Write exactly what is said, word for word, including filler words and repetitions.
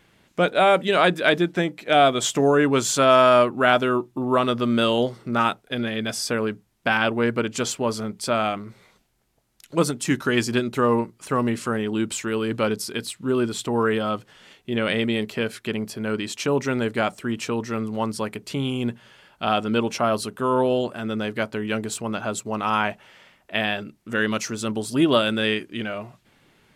But, uh, you know, I, I did think uh, the story was uh, rather run-of-the-mill, not in a necessarily bad way, but it just wasn't um, wasn't too crazy. Didn't throw throw me for any loops, really. But it's it's really the story of, you know, Amy and Kif getting to know these children. They've got three children. One's like a teen. Uh, the middle child's a girl. And then they've got their youngest one that has one eye and very much resembles Leela. And they, you know...